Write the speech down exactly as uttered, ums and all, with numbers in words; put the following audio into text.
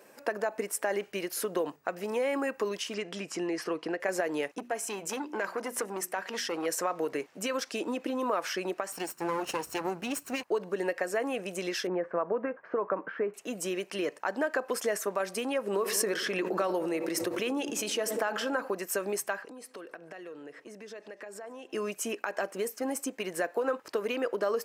Тогда предстали перед судом. Обвиняемые получили длительные сроки наказания и по сей день находятся в местах лишения свободы. Девушки, не принимавшие непосредственного участия в убийстве, отбыли наказание в виде лишения свободы сроком шесть и девять лет. Однако после освобождения вновь совершили уголовные преступления и сейчас также находятся в местах не столь отдаленных. Избежать наказания и уйти от ответственности перед законом в то время удалось